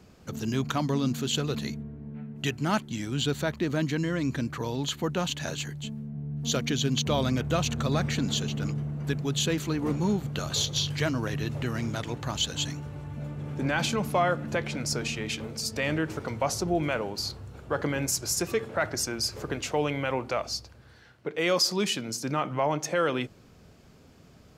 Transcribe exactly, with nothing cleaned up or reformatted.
of the New Cumberland facility did not use effective engineering controls for dust hazards, such as installing a dust collection system that would safely remove dusts generated during metal processing. The National Fire Protection Association Standard for Combustible Metals recommends specific practices for controlling metal dust, but A L Solutions did not voluntarily